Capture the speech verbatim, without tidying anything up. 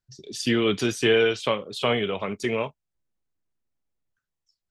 吸入这些双双语的环境咯。